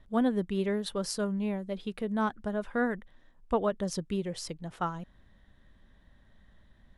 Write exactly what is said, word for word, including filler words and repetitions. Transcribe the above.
One of the beaters was so near that he could not but have heard, but what does a beater signify?